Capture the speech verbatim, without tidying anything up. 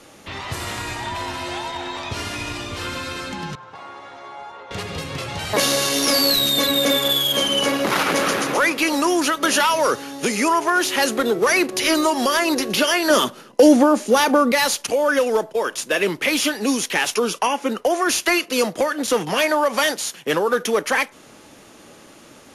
Breaking news at this hour. The universe has been raped in the mind-gina over flabbergastorial reports that impatient newscasters often overstate the importance of minor events in order to attract